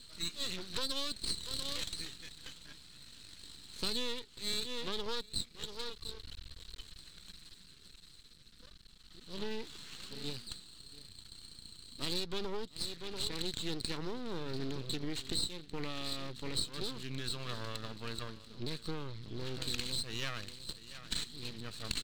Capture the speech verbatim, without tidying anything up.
Et bonne route, bonne route. Salut, et bonne route, bonne route. Salut. Bien. Allez, bonne route. Bonne route. Charlie, tu viens de Clermont, euh, donc tu es venu spécial pour la pour la cité. C'est d'une maison vers, vers Brelan. D'accord. Donc, euh, ça hier, et, et bien fait un peu.